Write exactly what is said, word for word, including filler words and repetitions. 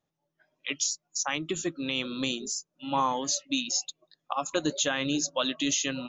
Its scientific name means "mouse beast", after the Chinese politician